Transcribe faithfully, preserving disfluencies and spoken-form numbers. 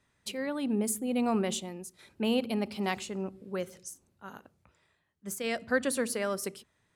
materially misleading omissions made in the connection with uh, the sale, purchase or sale of securities